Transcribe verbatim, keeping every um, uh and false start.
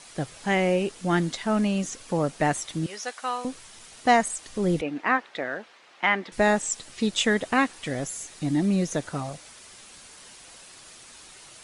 The play won Tonys for Best Musical, Best Leading Actor, and Best Featured Actress in a Musical.